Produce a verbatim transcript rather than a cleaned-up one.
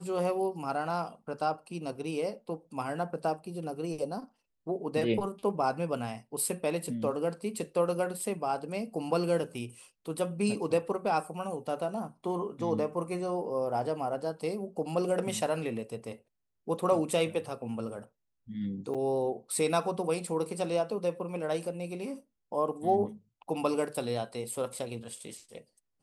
जो है वो महाराणा प्रताप की नगरी है। तो महाराणा प्रताप की जो नगरी है ना, वो जी। उदयपुर तो बाद में बना है, उससे पहले हम्म। चित्तौड़गढ़ थी, चित्तौड़गढ़ से बाद में कुंभलगढ़ थी। तो जब भी अच्छा। उदयपुर पे आक्रमण होता था ना, तो जो हम्म। उदयपुर के जो अ, राजा महाराजा थे वो कुंभलगढ़ में हम्म। शरण ले लेते थे। वो थोड़ा ऊंचाई अच्छा। पे था कुंभलगढ़। हम्म। तो सेना को तो वहीं छोड़ के चले जाते उदयपुर में लड़ाई करने के लिए, और वो हम्म। कुंभलगढ़ चले जाते सुरक्षा की दृष्टि से।